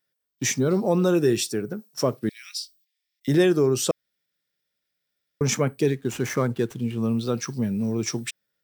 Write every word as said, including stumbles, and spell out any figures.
düşünüyorum. Onları değiştirdim. Ufak bir nüans. İleri doğru sağ konuşmak gerekiyorsa şu anki yatırımcılarımızdan çok memnunum. Orada çok bir